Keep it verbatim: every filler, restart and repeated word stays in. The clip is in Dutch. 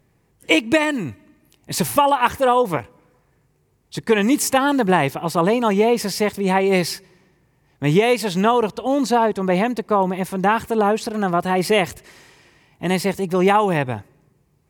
Ik ben. En ze vallen achterover. Ze kunnen niet staande blijven als alleen al Jezus zegt wie hij is. Maar Jezus nodigt ons uit om bij hem te komen en vandaag te luisteren naar wat hij zegt. En hij zegt, ik wil jou hebben.